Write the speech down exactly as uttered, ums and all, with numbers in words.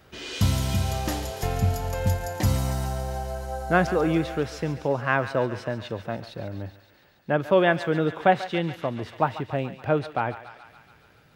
Nice little use for a simple household essential. Thanks, Jeremy. Now, before we answer another question from this Flash Your Paint post bag,